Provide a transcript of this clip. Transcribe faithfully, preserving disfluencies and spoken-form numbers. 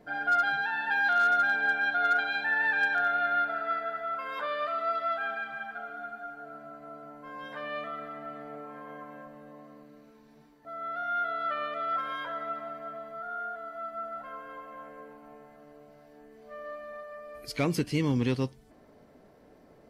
Das ganze Thema, man redet